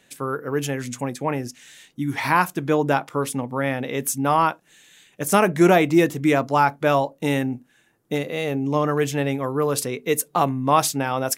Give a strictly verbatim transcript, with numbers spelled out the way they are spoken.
For originators in twenty twenty is you have to build that personal brand. It's not, it's not a good idea to be a black belt in, in, in loan originating or real estate. It's a must now. And that's